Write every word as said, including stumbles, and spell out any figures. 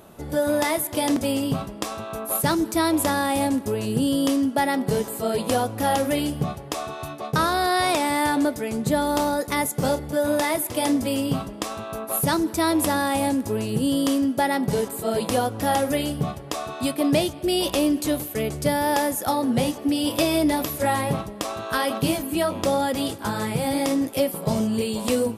The less can be. Sometimes I am green, but I'm good for your curry. I am a brinjal, as purple as can be. Sometimes I am green, but I'm good for your curry. You can make me into fritters or make me in a fry. I give your body iron if only you